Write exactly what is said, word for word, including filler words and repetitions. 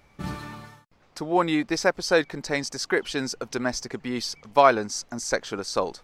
To warn you, this episode contains descriptions of domestic abuse, violence and sexual assault.